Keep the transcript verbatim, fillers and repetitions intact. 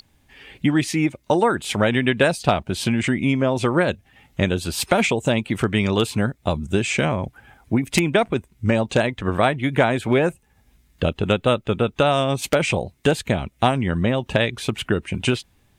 You receive alerts right on your desktop as soon as your emails are read. And as a special thank you for being a listener of this show, we've teamed up with MailTag to provide you guys with da da da da da da da special discount on your MailTag subscription. Just